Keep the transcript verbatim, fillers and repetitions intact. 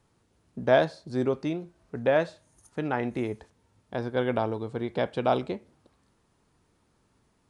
Dash zero तीन फिर dash फिर नाइन्टी एट ऐसे करके डालोगे। फिर ये कैप्चा डाल के